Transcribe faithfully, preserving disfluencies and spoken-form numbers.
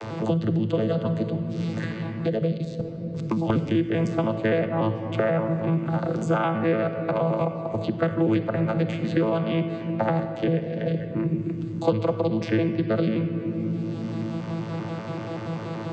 Un contributo l'hai dato anche tu. Ed è bellissimo. Molti pensano che no, c'è un Alzheimer o chi per lui prenda decisioni eh, che mh, controproducenti per lui.